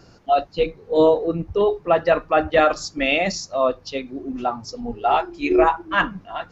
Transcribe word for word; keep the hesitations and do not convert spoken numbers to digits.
Uh, cik, uh, untuk pelajar-pelajar S M E S, uh, cikgu ulang semula kiraan. Uh,